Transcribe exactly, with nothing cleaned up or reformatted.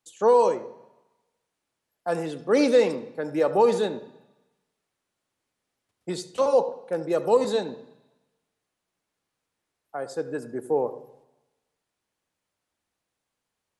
destroy. And his breathing can be a poison. His talk can be a poison. I said this before.